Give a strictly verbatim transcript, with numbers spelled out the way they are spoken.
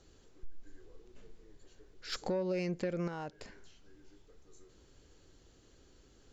школа интернат